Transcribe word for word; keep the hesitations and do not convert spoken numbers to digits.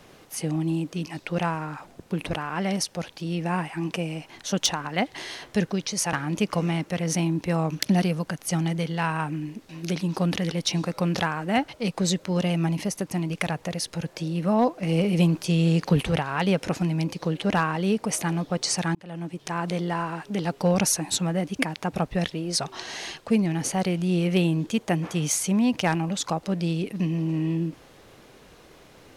azioni di natura culturale, sportiva e anche sociale, per cui ci saranno come per esempio la rievocazione della, degli incontri delle cinque contrade e così pure manifestazioni di carattere sportivo, eventi culturali, approfondimenti culturali. Quest'anno poi ci sarà anche la novità della, della corsa, insomma, dedicata proprio al riso, quindi una serie di eventi tantissimi che hanno lo scopo di mh,